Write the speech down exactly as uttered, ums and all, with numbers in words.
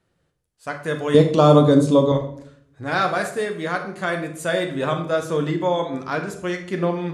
Sagt der Projektleiter ganz locker. Na, weißt du, wir hatten keine Zeit. Wir haben da so lieber ein altes Projekt genommen,